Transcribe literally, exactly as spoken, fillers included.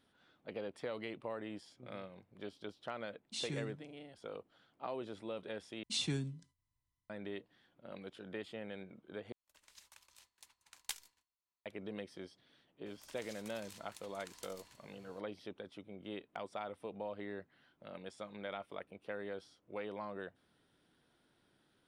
like at a tailgate parties, um, just just trying to take everything in. So I always just loved S C. Schön. Find it, um, the tradition and the academics is is second to none, I feel like. So I mean, the relationship that you can get outside of football here um, is something that I feel like can carry us way longer.